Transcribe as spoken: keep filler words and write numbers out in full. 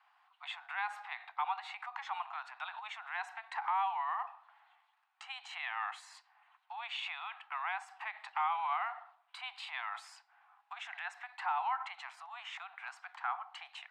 we should respect আমাদের শিক্ষককে সম্মান করা উচিত তাহলে we should respect our teachers we should respect our teachers we should respect our teachers we should respect our teachers